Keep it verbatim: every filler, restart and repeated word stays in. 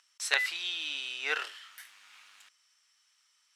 سفير